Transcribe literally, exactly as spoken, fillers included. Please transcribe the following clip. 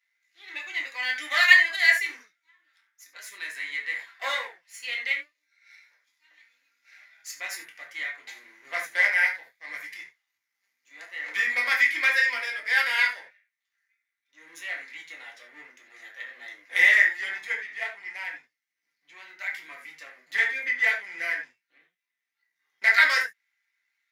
Nimekuja mikono tu. Bwana nimekuja na simu. Si basi unaweza iendea. Oh, siende. Si basi utupatie yako juu. Basi peana yako mama Viki. Juu hata ya. Bi mama Viki maza hii maneno peana yako. Juu mzee alilike na achague mtu mwenye ataenda na yeye. Eh, ndio nijue bibi yako ni nani. Juu hataki mavita. Juu bibi yako ni nani. Na kama